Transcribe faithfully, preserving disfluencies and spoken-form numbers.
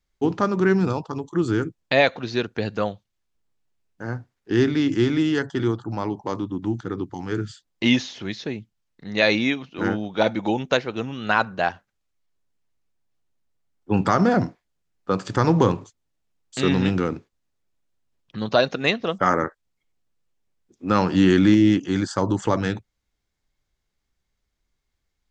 Ou tá no Grêmio, não, tá no Cruzeiro. É, Cruzeiro, perdão. É. Ele, ele e aquele outro maluco lá do Dudu, que era do Palmeiras. Isso, isso aí. E aí o, É. o Gabigol não tá jogando nada. Não tá mesmo. Tanto que tá no banco, se eu não me Uhum. engano. Não tá entra- nem entrando. Cara, não, e ele, ele saiu do Flamengo